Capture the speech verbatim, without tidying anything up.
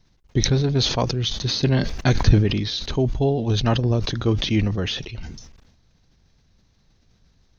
Because of his father's dissident activities, Topol was not allowed to go to university.